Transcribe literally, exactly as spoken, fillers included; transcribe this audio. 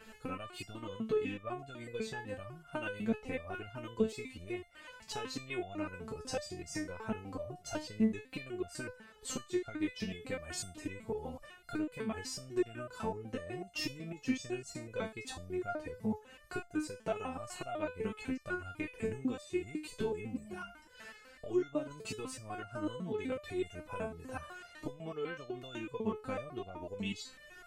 그러나 기도는 또 일방적인 것이 아니라 하나님과 대화를 하는 것이기에 자신이 원하는 것, 자신이 생각하는 것, 자신이 느끼는 것을 솔직하게 주님께 말씀드리고, 그렇게 말씀드리는 가운데 주님이 주시는 생각이 정리가 되고 그 뜻을 따라 살아가기로 결단하게 되는 것이 기도입니다. 올바른 기도 생활을 하는 우리가 되기를 바랍니다. 본문을 조금 더 읽어볼까요? 누가복음